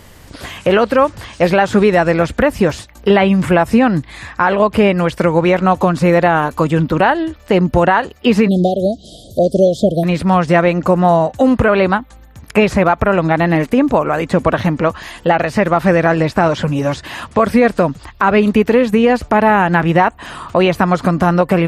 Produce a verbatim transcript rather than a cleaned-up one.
El otro es la subida de los precios, la inflación, algo que nuestro gobierno considera coyuntural, temporal y, sin embargo, otros organismos ya ven como un problema que se va a prolongar en el tiempo. Lo ha dicho, por ejemplo, la Reserva Federal de Estados Unidos. Por cierto, a veintitrés días para Navidad, hoy estamos contando que el